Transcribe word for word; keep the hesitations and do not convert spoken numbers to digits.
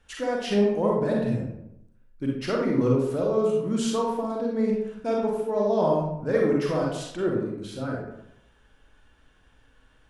scratch him, or bend him. The chubby little fellows grew so fond of me that before long they would trot sturdily beside me.